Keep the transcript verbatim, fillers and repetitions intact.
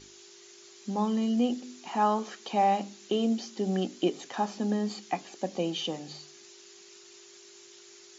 Molnylcke Health Care aims to meet its customers' expectations.